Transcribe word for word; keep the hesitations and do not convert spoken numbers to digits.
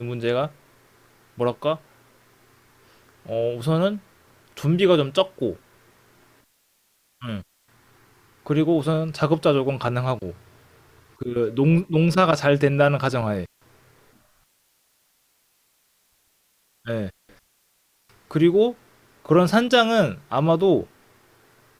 이 문제가 뭐랄까? 어, 우선은 좀비가 좀 적고, 응. 그리고 우선 자급자 조건 가능하고, 그 농, 농사가 잘 된다는 가정하에. 예. 그리고 그런 산장은 아마도